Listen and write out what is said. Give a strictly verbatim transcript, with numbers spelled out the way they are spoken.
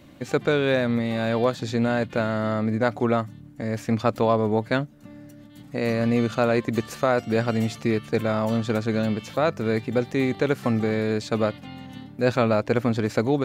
אני אספר מהאירוע ששינה את המדינה כולה, שמחת תורה בבוקר. אני בכלל הייתי בצפת ביחד עם אשתי אצל ההורים שלה שגרים בצפת, וקיבלתי טלפון בשבת. בדרך כלל הטלפון שלי סגור